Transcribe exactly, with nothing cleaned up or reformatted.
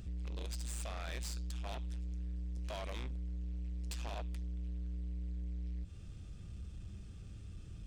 lowest of five, so top, bottom, top,